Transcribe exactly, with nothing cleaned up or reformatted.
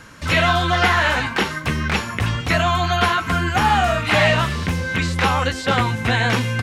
Get on the line, get on the line for love, yeah. We started something.